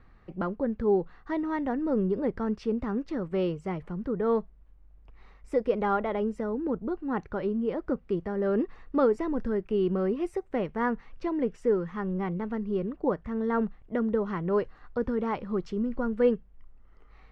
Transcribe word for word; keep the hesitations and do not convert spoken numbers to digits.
bóng quân thù, hân hoan đón mừng những người con chiến thắng trở về giải phóng thủ đô. Sự kiện đó đã đánh dấu một bước ngoặt có ý nghĩa cực kỳ to lớn, mở ra một thời kỳ mới hết sức vẻ vang trong lịch sử hàng ngàn năm văn hiến của Thăng Long, Đông Đô Hà Nội ở thời đại Hồ Chí Minh quang vinh.